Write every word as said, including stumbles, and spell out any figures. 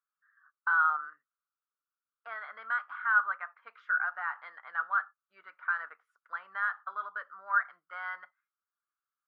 Um, and, and they might have like a picture of that, and, and I want you to kind of explain that a little bit more, and then